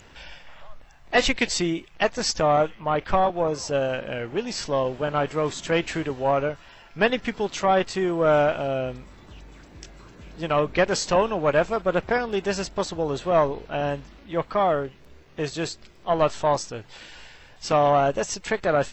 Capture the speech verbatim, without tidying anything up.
As you could see, at the start, my car was uh, uh, really slow when I drove straight through the water. Many people try to, uh, um, you know, get a stone or whatever, but apparently this is possible as well, and your car is just a lot faster. So uh, that's the trick that I